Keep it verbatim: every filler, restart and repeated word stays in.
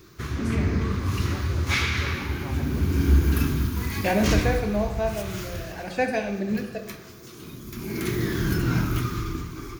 يعني انت شايف ان هو فعلا، انا شايف يعني من ان انت